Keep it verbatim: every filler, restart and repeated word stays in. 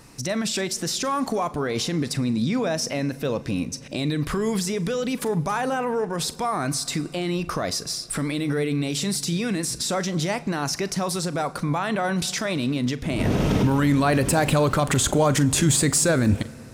demonstrates the strong cooperation between the U S and the Philippines and improves the ability for bilateral response to any crisis. From integrating nations to units, Sergeant Jack Nasca tells us about combined arms training in Japan. Marine Light Attack Helicopter Squadron two six seven